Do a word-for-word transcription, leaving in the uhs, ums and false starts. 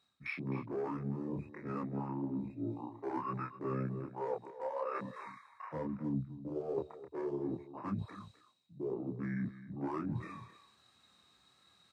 regarding those cameras or anything about the hundred block of creatures, that would be great.